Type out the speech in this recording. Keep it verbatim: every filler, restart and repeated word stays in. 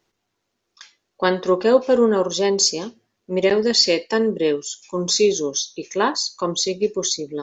Quan truqueu per una urgència, mireu de ser tan breus, concisos i clars com sigui possible.